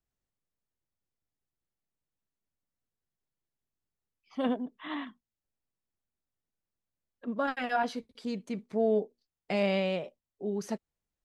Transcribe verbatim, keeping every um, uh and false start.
Bom, eu acho que, tipo, é, o